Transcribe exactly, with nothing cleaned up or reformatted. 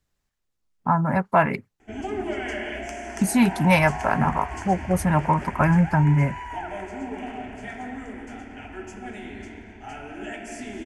あの、やっぱり、一時期ね、やっぱなんか、高校生の頃とか読んでたんで、